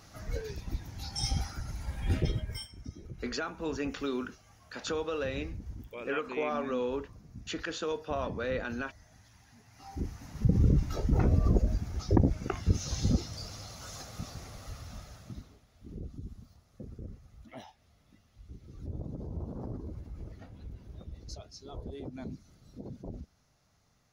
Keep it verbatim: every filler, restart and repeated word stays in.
Examples include Catawba Lane, well, Iroquois Road, Chickasaw Parkway and Nat So it's a lovely evening.